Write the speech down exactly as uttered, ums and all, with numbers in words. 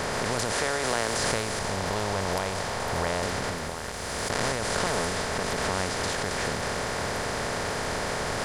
It was a fairy landscape in blue and white, red and black, a play of colors that defies description.